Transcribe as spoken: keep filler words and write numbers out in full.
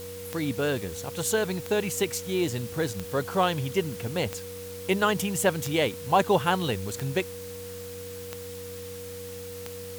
free burgers after serving thirty-six years in prison for a crime he didn't commit. In nineteen seventy-eight, Michael Hanlon was convicted